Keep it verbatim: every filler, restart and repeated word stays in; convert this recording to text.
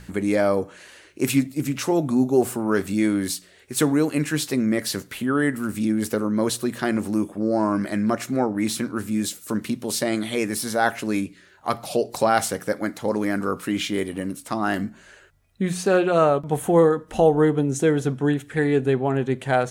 video. If you if you troll Google for reviews, it's a real interesting mix of period reviews that are mostly kind of lukewarm and much more recent reviews from people saying, hey, this is actually a cult classic that went totally underappreciated in its time. You said uh, before Paul Reubens, there was a brief period they wanted to cast